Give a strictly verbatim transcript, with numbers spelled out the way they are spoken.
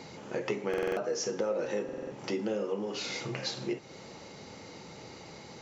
I take my bath, I sit down, I have dinner almost, that's it.